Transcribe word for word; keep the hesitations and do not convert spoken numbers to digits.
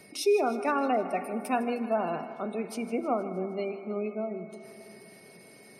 Trio'n galed ac yn canu'n dda, ond wyt ti ddim ond yn ddeg mlwydd oed.